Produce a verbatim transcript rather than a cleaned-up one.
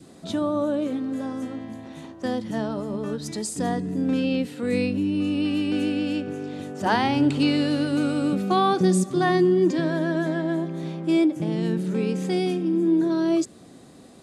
Joy and love that helps to set me free. Thank you for the splendor in everything